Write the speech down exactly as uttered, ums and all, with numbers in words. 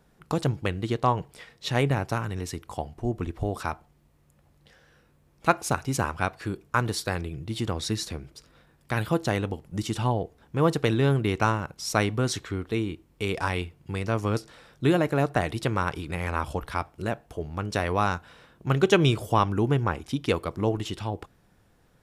ก็จำเป็นที่จะต้องใช้ Data Analysis ของผู้บริโภคครับทักษะที่สามครับคือ Understanding Digital Systems การเข้าใจระบบดิจิทัลไม่ว่าจะเป็นเรื่อง Data Cyber Security เอ ไอ Metaverse หรืออะไรก็แล้วแต่ที่จะมาอีกในอนาคตครับและผมมั่นใจว่ามันก็จะมีความรู้ใหม่ๆที่เกี่ยวกับโลกดิจิทัล